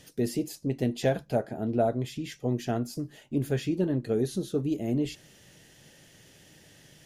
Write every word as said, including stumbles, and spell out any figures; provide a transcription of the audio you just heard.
besitzt mit den Certak-Anlagen Skisprungschanzen in verschiedenen Größen sowie eine